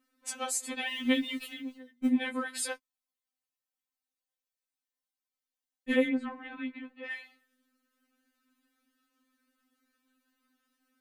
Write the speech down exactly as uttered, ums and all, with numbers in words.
Just today, when you came here, you never accepted. Today is a really good day.